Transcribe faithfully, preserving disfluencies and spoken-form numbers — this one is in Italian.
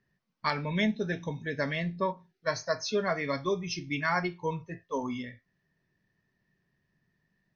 Al momento del completamento la stazione aveva dodici binari con tettoie.